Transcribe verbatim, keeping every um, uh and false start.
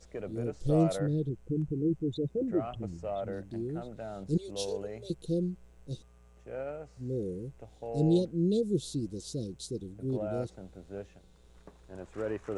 Let's get a bit of solder, drop of solder, and come down slowly, just more, to hold and yet never see the sights that have the glass in position. And it's ready for the